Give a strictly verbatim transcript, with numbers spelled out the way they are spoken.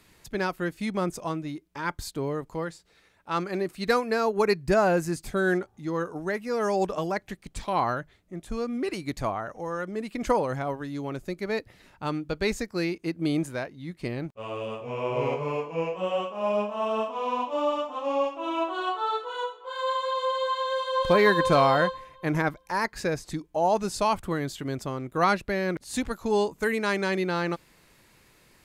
It's been out for a few months on the App Store, of course. Um, and if you don't know, what it does is turn your regular old electric guitar into a MIDI guitar or a MIDI controller, however you want to think of it. Um, but basically, it means that you can play your guitar and have access to all the software instruments on GarageBand. Super cool, thirty-nine ninety-nine.